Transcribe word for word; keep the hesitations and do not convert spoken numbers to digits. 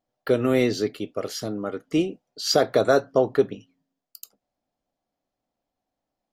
Que no és aquí per Sant Martí, s'ha quedat pel camí.